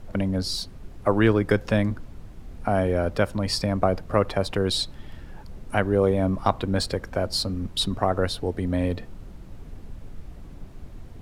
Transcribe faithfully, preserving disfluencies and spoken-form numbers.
happening is a really good thing. I uh, definitely stand by the protesters. I really am optimistic that some, some progress will be made.